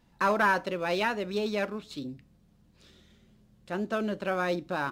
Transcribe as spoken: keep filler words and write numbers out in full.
Haurà a treballar de vieja a Rossiny. Quand on ne travaille pas